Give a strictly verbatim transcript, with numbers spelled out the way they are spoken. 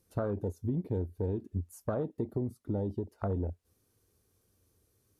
Teilt das Winkelfeld in zwei deckungsgleiche Teile.